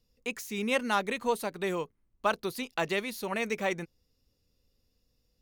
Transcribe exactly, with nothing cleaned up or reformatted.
ਇੱਕ ਸੀਨੀਅਰ ਨਾਗਰਿਕ ਹੋ ਸਕਦੇ ਹੋ ਪਰ ਤੁਸੀਂ ਅਜੇ ਵੀ ਸੋਹਣੇ ਦਿਖਾਈ ਦਿੰ